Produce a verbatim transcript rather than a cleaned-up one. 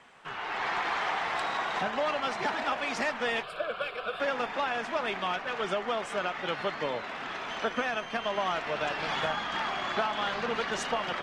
And Mortimer's going off his head there, too, back in the field of play as well he might. That was a well set up bit of football. The crowd have come alive with that, and uh, Balmain a little bit despondent.